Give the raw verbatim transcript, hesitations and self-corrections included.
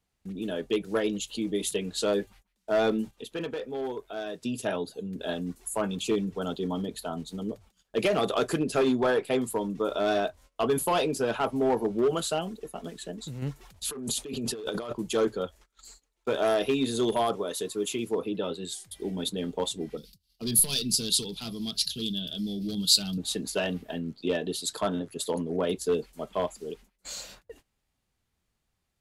you know, big range Q boosting. So um, it's been a bit more uh, detailed and, and finely tuned when I do my mixdowns. And I'm not, again, I, I couldn't tell you where it came from, but uh, I've been fighting to have more of a warmer sound, if that makes sense. Mm-hmm. It's from speaking to a guy called Joker. But uh, he uses all hardware, so to achieve what he does is almost near impossible. But I've been fighting to sort of have a much cleaner and more warmer sound since then. And yeah, this is kind of just on the way to my path, really.